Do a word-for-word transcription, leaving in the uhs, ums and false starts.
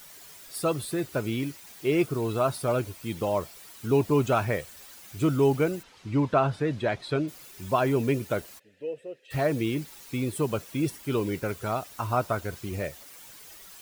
سب سے طویل ایک روزہ سڑک کی دوڑ لوٹوجا ہے جو لوگن، یوٹاہ سے جیکسن، وائیومنگ تک دو سو چھ میل تین سو بتیس کلومیٹر کا احاطہ کرتی ہے۔